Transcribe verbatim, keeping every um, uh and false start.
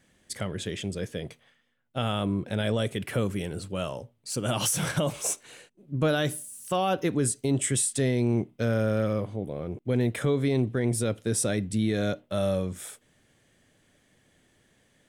conversations, I think. Um, and I like Edkovian as well. So that also helps. But I thought it was interesting. Uh, hold on. When Edkovian brings up this idea of